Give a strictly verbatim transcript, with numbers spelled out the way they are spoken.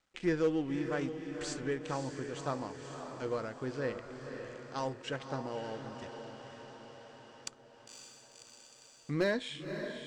que a W W E vai perceber que alguma coisa está mal. Agora, a coisa é, algo que já está mal há algum tempo. Mas